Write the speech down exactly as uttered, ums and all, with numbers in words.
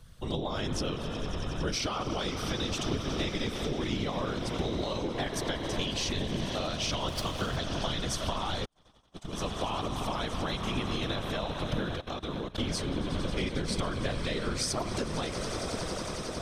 On the lines of Rashad White finished with negative forty yards below expectation. Uh, Sean Tucker had minus five, which was a bottom five ranking in the N F L compared to other rookies who made their start that day or something like that.